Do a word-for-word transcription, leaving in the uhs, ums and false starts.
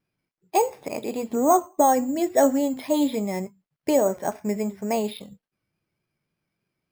Instead, it is locked by misorientation and bills of misinformation.